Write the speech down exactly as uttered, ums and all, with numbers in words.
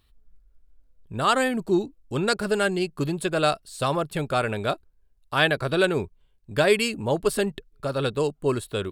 నారాయణ్కు ఉన్న కథనాన్ని కుదించగల సామర్థ్యం కారణంగా ఆయన కథలను గైడీ మౌపస్సంట్ కథలతో పోలుస్తారు.